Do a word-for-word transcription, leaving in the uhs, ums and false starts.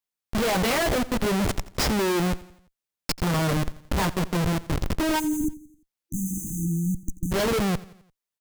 Yeah, they're introduced to um, Catholic women really